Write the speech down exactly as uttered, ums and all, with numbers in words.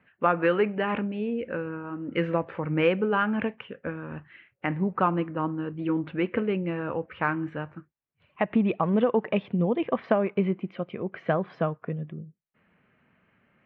Wat wil ik daarmee? Uh, is dat voor mij belangrijk? Uh, en hoe kan ik dan uh, die ontwikkeling uh, op gang zetten? Heb je die anderen ook echt nodig? Of zou je, is het iets wat je ook zelf zou kunnen doen?